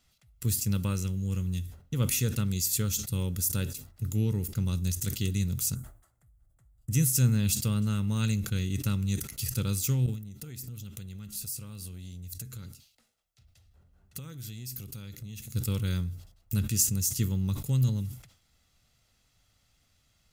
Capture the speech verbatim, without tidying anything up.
пусть и на базовом уровне. И вообще там есть все, чтобы стать гуру в командной строке Linux. Единственное, что она маленькая и там нет каких-то разжевываний, то есть нужно понимать все сразу и не втыкать. Также есть крутая книжка, которая написана Стивом МакКоннеллом.